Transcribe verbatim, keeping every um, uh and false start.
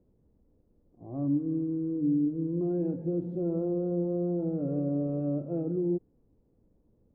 عَمَّ يَتَسَاءَلُونَ